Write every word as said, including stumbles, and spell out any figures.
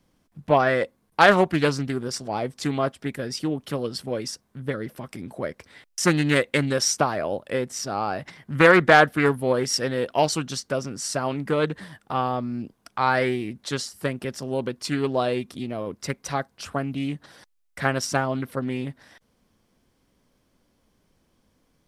But I hope he doesn't do this live too much because he will kill his voice very fucking quick. Singing it in this style. It's uh, very bad for your voice, and it also just doesn't sound good. Um, I just think it's a little bit too, like, you know, TikTok trendy kind of sound for me.